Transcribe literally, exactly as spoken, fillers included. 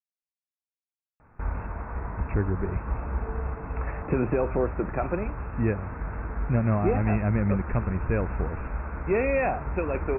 Trigger be? To the sales force of the company? Yeah. No, no. Yeah. I mean, I mean, I mean the company sales force. Yeah, yeah, yeah. So, like, so